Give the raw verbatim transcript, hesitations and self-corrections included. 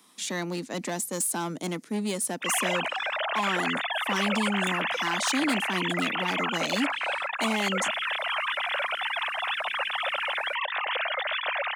sure, and we've addressed this some in a previous episode on finding your passion and finding it right away. And